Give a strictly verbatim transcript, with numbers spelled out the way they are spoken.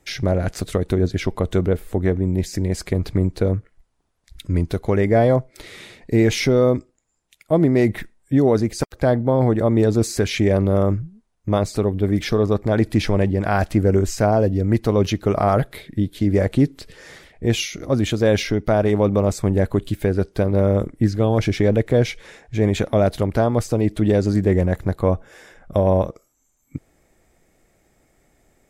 és már látszott rajta, hogy azért sokkal többre fogja vinni színészként, mint, mint a kollégája. És ami még jó az X-aktákban, hogy ami az összes ilyen Monster of the Week sorozatnál, itt is van egy ilyen átívelő szál, egy ilyen mythological arc, így hívják itt, és az is az első pár évadban azt mondják, hogy kifejezetten uh, izgalmas és érdekes, és én is alá tudom támasztani. Itt ugye ez az idegeneknek a, a